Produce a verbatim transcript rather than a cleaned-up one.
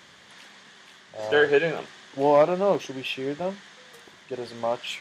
Uh, Start hitting them. Well, I don't know. Should we shear them? Get as much